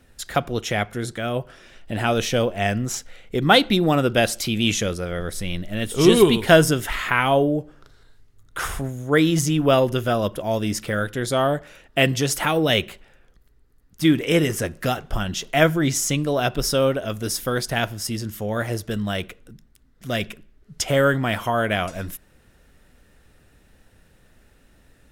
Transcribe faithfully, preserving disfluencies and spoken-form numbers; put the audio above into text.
a couple of chapters go and how the show ends, it might be one of the best T V shows I've ever seen. And it's just Ooh. because of how crazy well developed all these characters are, and just how, like, dude, it is a gut punch. Every single episode of this first half of season four has been like like tearing my heart out. And